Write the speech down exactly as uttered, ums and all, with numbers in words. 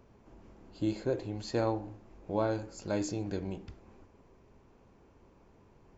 he hurt himself while slicing the meat